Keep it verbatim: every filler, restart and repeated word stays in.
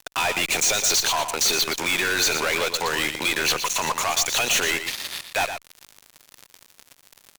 I B consensus conferences with leaders and regulatory leaders from across the country that